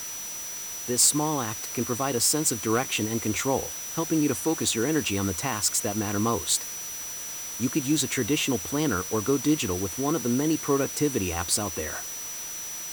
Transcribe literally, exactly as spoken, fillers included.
This small act can provide a sense of direction and control, helping you to focus your energy on the tasks that matter most. You could use a traditional planner or go digital with one of the many productivity apps out there.